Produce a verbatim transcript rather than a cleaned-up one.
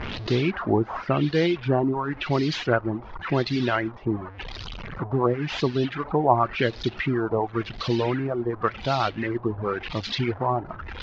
Date was Sunday, January twenty-seventh, twenty nineteen. A gray cylindrical object appeared over the Colonia Libertad neighborhood of Tijuana.